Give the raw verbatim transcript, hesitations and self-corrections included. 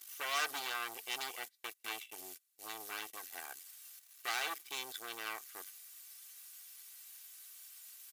far beyond any expectation we might have had. Five teams went out for